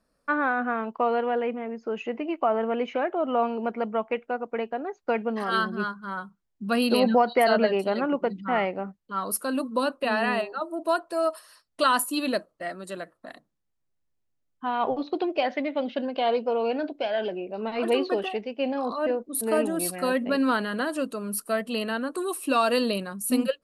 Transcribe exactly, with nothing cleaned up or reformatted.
हाँ हाँ हाँ, कॉलर वाला ही मैं भी सोच रही थी कि कॉलर वाली शर्ट और लॉन्ग मतलब ब्रॉकेट का कपड़े का ना स्कर्ट बनवा हाँ लूंगी। हाँ हाँ, वही तो वो लेना, बहुत बहुत प्यारा ज्यादा अच्छी लगेगा ना, लुक लगेगी। अच्छा हाँ आएगा। हाँ, उसका लुक बहुत प्यारा हम्म। आएगा, वो बहुत क्लासी भी लगता है, मुझे लगता है। हाँ, उसको तुम कैसे भी फंक्शन में कैरी करोगे ना तो प्यारा लगेगा। मैं और वही तुम पता सोच है, रही थी कि ना और उसके ले उसका जो लूंगी मैं स्कर्ट ऐसे ही। बनवाना ना, जो तुम स्कर्ट लेना ना, तो वो फ्लोरल लेना, हम्म। सिंगल